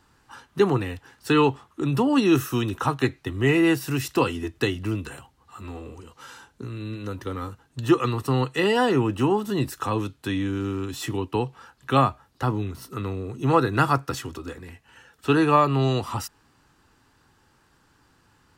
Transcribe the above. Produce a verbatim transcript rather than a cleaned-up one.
でもね、それをどういう風にかけて命令する人は絶対いるんだよ。あの、うん、なんていうかな、じょあの、その エーアイ を上手に使うという仕事が多分、あの、今までなかった仕事だよね。それが、あの、発